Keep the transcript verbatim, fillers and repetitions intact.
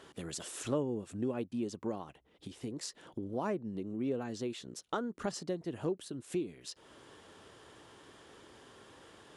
There is a flow of new ideas abroad, he thinks, widening realizations, unprecedented hopes and fears.